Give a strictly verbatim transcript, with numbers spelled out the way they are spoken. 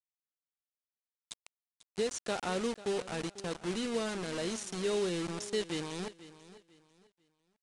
Jessica Alupo alichaguliwa na Rais Yoweri Museveni